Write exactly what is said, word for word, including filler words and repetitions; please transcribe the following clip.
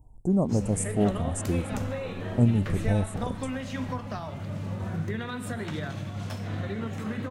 Do not let us forecast evil, only prepare for it.